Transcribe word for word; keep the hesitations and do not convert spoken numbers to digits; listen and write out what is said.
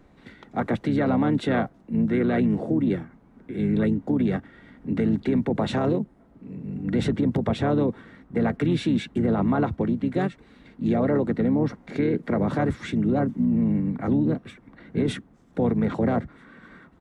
a Castilla-La Mancha de la injuria, eh, la incuria del tiempo pasado, de ese tiempo pasado, de la crisis y de las malas políticas, y ahora lo que tenemos que trabajar, sin dudar a dudas, es por mejorar,